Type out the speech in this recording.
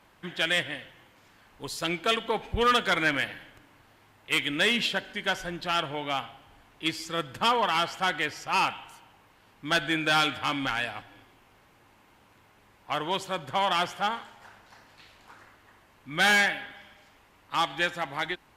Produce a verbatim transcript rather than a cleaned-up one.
चले हैं, उस संकल्प को पूर्ण करने में एक नई शक्ति का संचार होगा। इस श्रद्धा और आस्था के साथ मैं दीनदयाल धाम में आया हूं, और वो श्रद्धा और आस्था मैं आप जैसा भाग्य